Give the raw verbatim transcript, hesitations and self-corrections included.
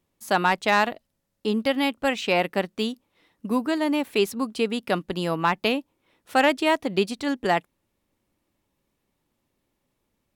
સમાચાર ઇન્ટરનેટ પર શેર કરતી ગૂગલ અને ફેસબુક જેવી કંપનીઓ માટે ફરજિયાત ડિજિટલ પ્લેટફોર્મ